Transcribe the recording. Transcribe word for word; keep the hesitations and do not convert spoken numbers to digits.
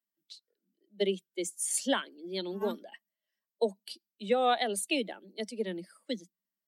brittisk slang genomgående. Mm. Och jag älskar ju den. Jag tycker den är skit